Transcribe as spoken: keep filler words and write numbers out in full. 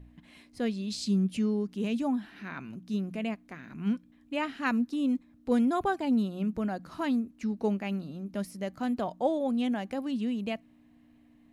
所以神就佢係用鹹見嘅咧咁，你鹹見本腦包嘅人，本來看主公嘅人，都是在看到哦，原來嗰位有一粒